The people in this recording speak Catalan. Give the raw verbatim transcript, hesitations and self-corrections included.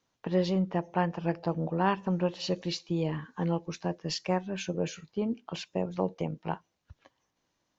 Presenta planta rectangular amb la sagristia en el costat esquerre sobresortint als peus del temple.